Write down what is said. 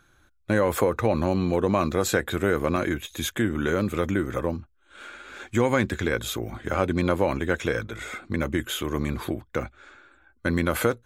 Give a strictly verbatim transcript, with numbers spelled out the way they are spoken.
när jag har fört honom och de andra sex rövarna ut till Skulön för att lura dem. Jag var inte klädd så. Jag hade mina vanliga kläder, mina byxor och min skjorta. Men mina fötter